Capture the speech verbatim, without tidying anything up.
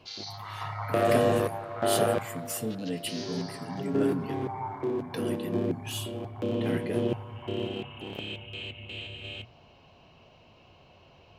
Gallagher suffered from fulminating bronchial pneumonia, died in Moose, Tarragona.